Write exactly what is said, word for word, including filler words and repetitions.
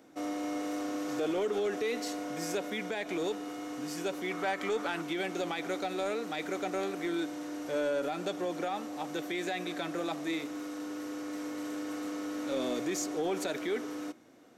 The load voltage, this is a feedback loop. This is the feedback loop and given to the microcontroller. Microcontroller will uh, run the program of the phase angle control of the uh, this whole circuit.